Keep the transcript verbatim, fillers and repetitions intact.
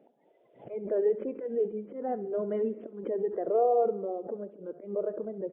Entonces, si te soy sincera, no me he visto muchas de terror, no, como que no tengo recomendaciones